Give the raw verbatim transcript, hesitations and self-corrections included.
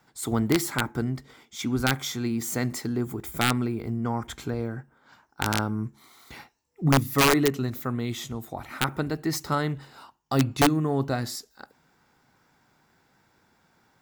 So when this happened, she was actually sent to live with family in North Clare. Um, with very little information of what happened at this time. I do know that